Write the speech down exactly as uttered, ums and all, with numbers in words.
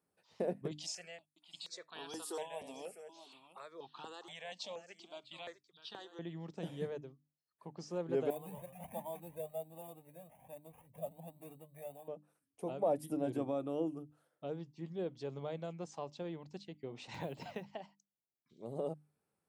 Bu ikisini iç içe koyarsam böyle. Abi o kadar iğrenç oldu ki ben bir ay, iki ay böyle yumurta yiyemedim. Kokusuna bile dayanamadım. Kafamda canlandıramadım biliyor musun? Sen nasıl canlandırdın bir an ama. Çok abi, mu açtın bilmiyorum. Acaba ne oldu? Abi bilmiyorum, canım aynı anda salça ve yumurta çekiyormuş herhalde.